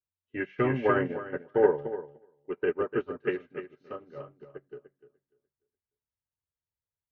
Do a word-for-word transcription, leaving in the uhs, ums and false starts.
He is shown wearing a pectoral with a representation of the sun god depicted.